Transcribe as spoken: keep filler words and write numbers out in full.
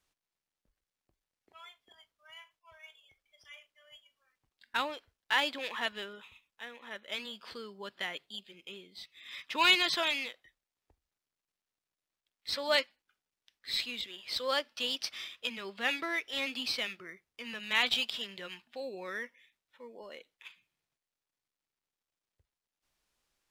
Going to the Grand Floridian because I have no idea where. I don't. I don't have a. I don't have any clue what that even is. Join us on. Select. Excuse me. Select dates in November and December in the Magic Kingdom for. For what?